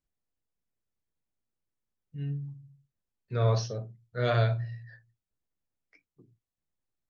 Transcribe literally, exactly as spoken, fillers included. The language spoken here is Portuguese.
Hum. Nossa. Aham.